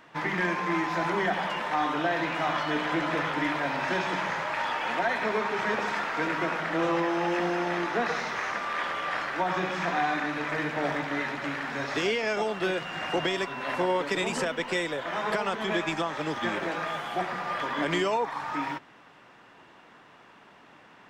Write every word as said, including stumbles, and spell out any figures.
Binnen die Sanuya aan de leiding gaat met punten drieënzestig. Weiger op de spits, punten nul zes. Was het uh, in de tweede poging negentien zes. De herenronde voor, voor Kenenisa Bekele kan natuurlijk niet lang genoeg duren. En nu ook.